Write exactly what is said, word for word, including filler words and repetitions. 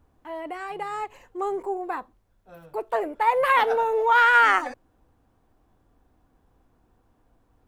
เออได้ได้มึงกูแบบกูตื่นเต้นแทนมึงว่ะ